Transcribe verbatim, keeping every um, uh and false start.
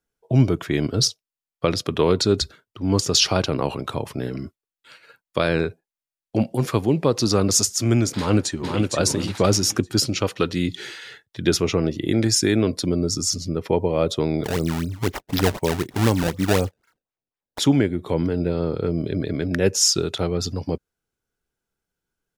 unbequem ist, weil das bedeutet, du musst das Scheitern auch in Kauf nehmen. Weil um unverwundbar zu sein, das ist zumindest meine Theorie. Ich weiß nicht, ich weiß, es gibt Wissenschaftler, die die das wahrscheinlich ähnlich sehen und zumindest ist es in der Vorbereitung ähm, mit dieser Folge immer mal wieder zu mir gekommen in der ähm, im, im, im Netz, äh, teilweise nochmal